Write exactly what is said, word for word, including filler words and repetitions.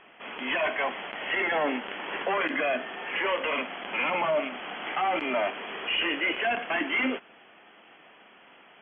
Яков, Семен, Ольга, Федор, Роман, Анна. шестьдесят один